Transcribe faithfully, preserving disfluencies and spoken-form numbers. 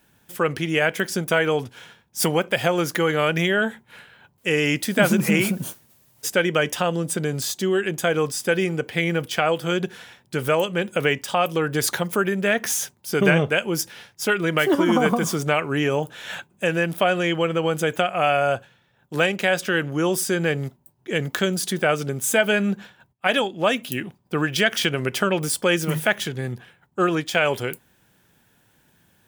from Pediatrics entitled, "So What the Hell is Going On Here?" A two thousand eight study by Tomlinson and Stewart entitled "Studying the Pain of Childhood, Development of a Toddler Discomfort Index." So that, that was certainly my clue that this was not real. And then finally, one of the ones I thought, uh, Lancaster and Wilson and, and Kunz, two thousand seven, "I Don't Like You, The Rejection of Maternal Displays of Affection in Early Childhood."